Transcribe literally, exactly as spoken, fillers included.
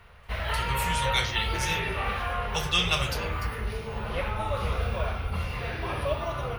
qui refuse d'engager les réserves, ordonne la retraite.